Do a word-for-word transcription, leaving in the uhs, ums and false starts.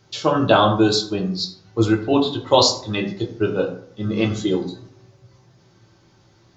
from downburst winds was reported across the Connecticut River in Enfield.